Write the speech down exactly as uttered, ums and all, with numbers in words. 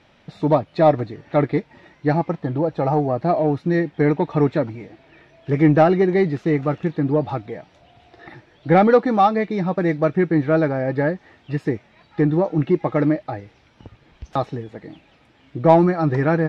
सुबह चार बजे तड़के यहाँ पर तेंदुआ चढ़ा हुआ था और उसने पेड़ को खरोचा भी है, लेकिन डाल गिर गई जिससे एक बार फिर तेंदुआ भाग गया। ग्रामीणों की मांग है कि यहाँ पर एक बार फिर पिंजरा लगाया जाए जिससे तेंदुआ उनकी पकड़ में आए, सांस ले सकें। गांव में अंधेरा रह